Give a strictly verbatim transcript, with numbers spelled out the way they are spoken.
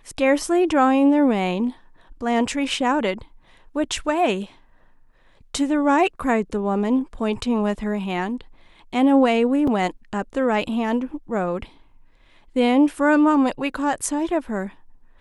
Scarcely drawing the rein, Blantyre shouted, "Which way?" "To the right," cried the woman, pointing with her hand, and away we went up the right-hand road. Then for a moment we caught sight of her.